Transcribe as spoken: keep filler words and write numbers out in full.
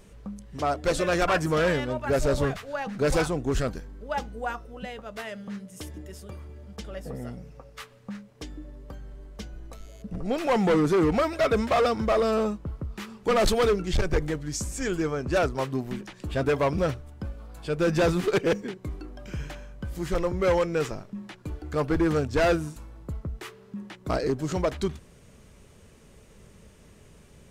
Personne n'a pas dit rien. Grâce à son gros chanteur. Ouais, gros couleur, papa, et discuter sur classe sur ça. Mon moi moi c'est moi me garde me balan me balan quand la souvent dem qui chante gain plus style devant jazz m'a do chanter pas non chanter jazz faut chanter number one ça camper devant jazz et pour chanter tout